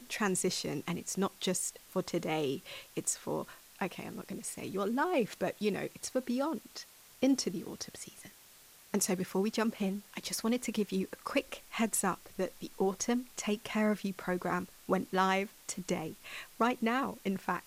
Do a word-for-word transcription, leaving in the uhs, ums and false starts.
transition, and it's not just for today, it's for, okay, I'm not going to say your life, but you know, it's for beyond, into the autumn season. And so before we jump in, I just wanted to give you a quick heads up that the Autumn Take Care of You program went live today, right now, in fact.